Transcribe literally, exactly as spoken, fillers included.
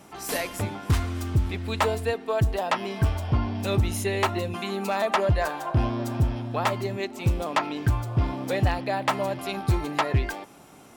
sexy. People just they bother me. No be say them be my brother. Why they waiting on me when I got nothing to inherit?